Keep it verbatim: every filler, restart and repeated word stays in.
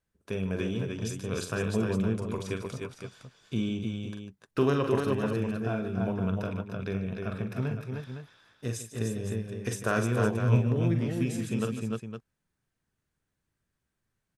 de Medellín, este, está muy bonito, por cierto. Y tuve la oportunidad de ir al Monumental de Argentina. Este estadio muy difícil, si no, si no, si no